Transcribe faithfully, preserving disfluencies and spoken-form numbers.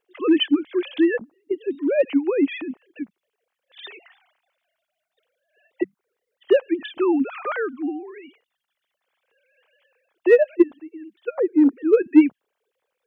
Punishment for sin is a graduation. See, stepping stone to higher glory. Death is the insight into a deep